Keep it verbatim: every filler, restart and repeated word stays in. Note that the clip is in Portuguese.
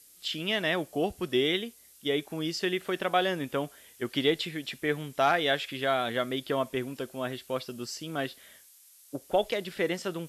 tinha, né, o corpo dele, e aí com isso ele foi trabalhando. Então, eu queria te, te perguntar, e acho que já, já meio que é uma pergunta com uma resposta do sim, mas o, qual que é a diferença de um